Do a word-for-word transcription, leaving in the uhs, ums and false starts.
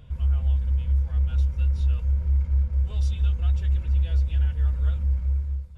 I don't know how long it'll be before I mess with it, so we'll see though, but I'll check in with you guys again out here on the road.